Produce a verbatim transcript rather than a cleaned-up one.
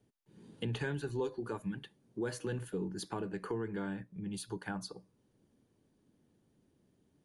In terms of local government, West Lindfield is part of the Ku-ring-gai Municipal Council.